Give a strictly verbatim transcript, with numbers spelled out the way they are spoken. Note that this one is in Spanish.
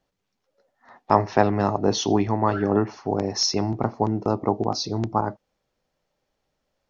La enfermedad de su hijo mayor fue siempre fuente de preocupación para Cooper.